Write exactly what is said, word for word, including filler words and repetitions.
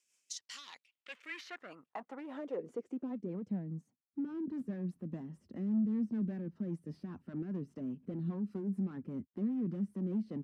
Pack for free shipping and three hundred sixty-five day returns. Mom deserves the best, and there's no better place to shop for Mother's Day than Whole Foods Market. They're your destination